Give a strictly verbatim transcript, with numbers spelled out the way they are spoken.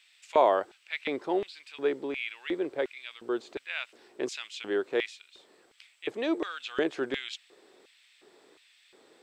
far, pecking combs until they bleed, or even pecking other birds to death in some severe cases. If new birds are introduced